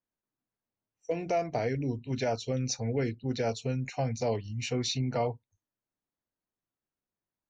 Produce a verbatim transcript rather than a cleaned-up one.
枫丹白露度假村曾为度假村创造营收新高。